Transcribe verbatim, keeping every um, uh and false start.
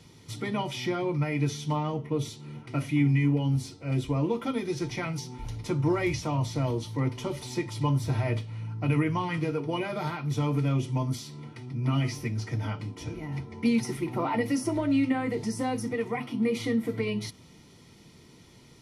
Spin-off show made us smile, plus a few new ones as well. Look on it as a chance to brace ourselves for a tough six months ahead, and a reminder that whatever happens over those months, nice things can happen too. Yeah, beautifully put. And if there's someone you know that deserves a bit of recognition for being